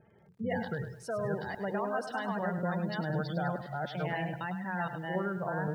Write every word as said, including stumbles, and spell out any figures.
Yeah, so like I'll have times where I'm going to my workshop and I have orders all over